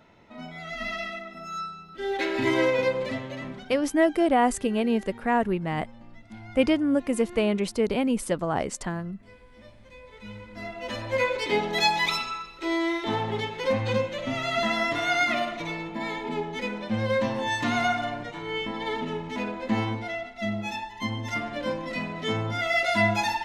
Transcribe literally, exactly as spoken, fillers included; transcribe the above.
It was no good asking any of the crowd we met. They didn't look as if they understood any civilized tongue.